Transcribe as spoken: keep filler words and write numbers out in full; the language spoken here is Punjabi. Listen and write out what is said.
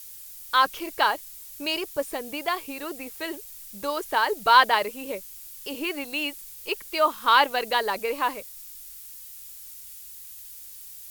ਆਖਿਰਕਾਰ, ਮੇਰੇ ਪਸੰਦੀਦਾ ਹੀਰੋ ਦੀ ਫ਼ਿਲਮ ਦੋ ਸਾਲ ਬਾਅਦ ਆ ਰਹੀ ਹੈ। ਇਹ ਰਿਲੀਜ਼ ਇੱਕ ਤਿਉਹਾਰ ਵਰਗਾ ਲੱਗ ਰਿਹਾ ਹੈ।